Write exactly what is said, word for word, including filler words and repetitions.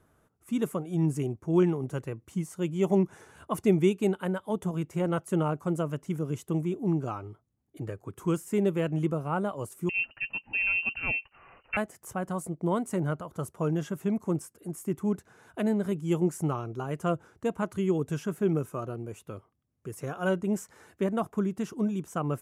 Viele von ihnen sehen Polen unter der PiS-Regierung auf dem Weg in eine autoritär-national-konservative Richtung wie Ungarn. In der Kulturszene werden liberale Ausführungen. Seit zweitausendneunzehn hat auch das polnische Filmkunstinstitut einen regierungsnahen Leiter, der patriotische Filme fördern möchte. Bisher allerdings werden auch politisch unliebsame